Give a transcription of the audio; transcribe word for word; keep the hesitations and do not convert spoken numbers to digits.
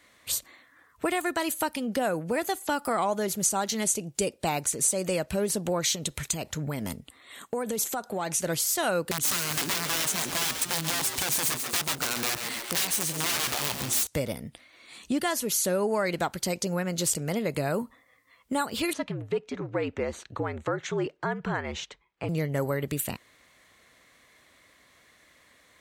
Where'd everybody fucking go? Where the fuck are all those misogynistic dickbags that say they oppose abortion to protect women? Or those fuckwads that are so concerned that women have got to be used pieces of bubblegum or glasses of water that have been spit in? You guys were so worried about protecting women just a minute ago. Now here's a convicted rapist going virtually unpunished, and you're nowhere to be found.